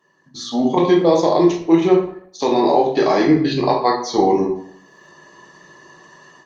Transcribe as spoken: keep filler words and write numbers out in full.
Besucher diverser Ansprüche, sondern auch die eigentlichen Attraktionen.